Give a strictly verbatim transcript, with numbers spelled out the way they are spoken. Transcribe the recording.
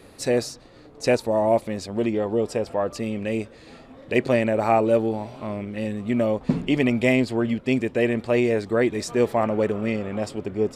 Test, test for our offense, and really a real test for our team. They they playing at a high level, um, and you know, even in games where you think that they didn't play as great, they still find a way to win, and that's what the good